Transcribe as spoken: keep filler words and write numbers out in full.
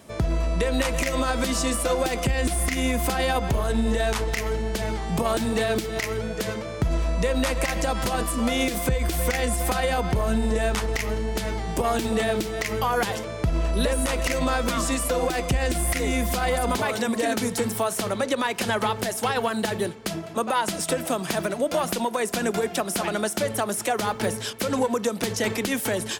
Them they kill my vision so I can see fire burn them, burn them. Them they catapult me, fake friends, fire burn them, burn them. Alright. Them they kill my vision so I can see fire burn them. My mic never kill the twenty-four seven. I made your mic and I rap less. Why one division? My boss straight from heaven. What boss to my voice, pen a wave, I'm a spit, I'm a scare rappers. From the one with them check a difference.